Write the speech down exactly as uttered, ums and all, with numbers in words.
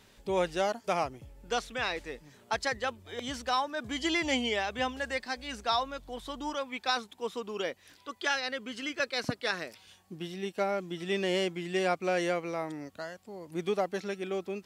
दो हजार दस में दस में आए थे। अच्छा, जब इस गांव में बिजली नहीं है, अभी हमने देखा कि इस गांव में कोसों दूर विकास कोसों दूर है, तो क्या यानी बिजली का कैसा क्या है? बिजली का बिजली नाही आहे, बिजली आपला हे आपला काय तो विद्युत ऑफिसला गेलो होतो,